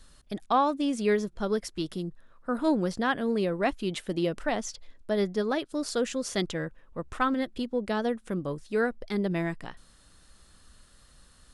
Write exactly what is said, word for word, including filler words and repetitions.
In all these years of public speaking, her home was not only a refuge for the oppressed, but a delightful social center where prominent people gathered from both Europe and America.